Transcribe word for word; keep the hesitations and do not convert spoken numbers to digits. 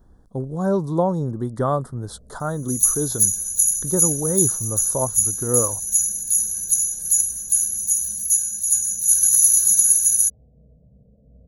a wild longing to be gone from this kindly prison, to get away from the thought of the girl.